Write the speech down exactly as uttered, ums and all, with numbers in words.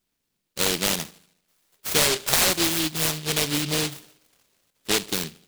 Arizona. So, how old were you again whenever you moved? fourteen.